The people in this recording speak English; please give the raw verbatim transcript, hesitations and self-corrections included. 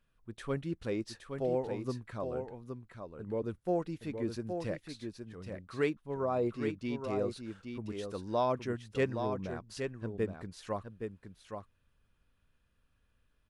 with twenty plates, twenty four plates, of them colored, four of them colored, and more than forty figures in forty text, figures in showing text, a great variety, great of, details variety of details from which the larger which the general larger maps general have been constructed.